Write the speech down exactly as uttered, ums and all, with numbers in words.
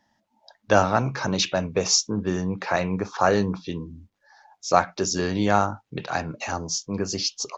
Daran kann ich beim besten Willen keinen Gefallen finden, sagte Silja mit einem ernsten Gesichtsausdruck.